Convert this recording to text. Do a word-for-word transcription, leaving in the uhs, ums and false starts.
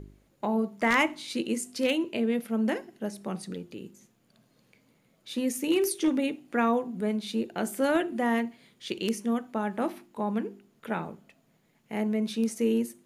or that she is staying away from the responsibilities. She seems to be proud when she asserts that she is not part of common crowd. And when she says,